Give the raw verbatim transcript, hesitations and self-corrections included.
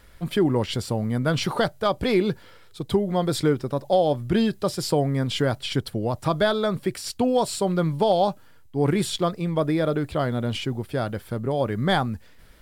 om fjolårssäsongen. Den tjugosjätte april så tog man beslutet att avbryta säsongen tjugoett tjugotvå. Tabellen fick stå som den var då Ryssland invaderade Ukraina den tjugofjärde februari. Men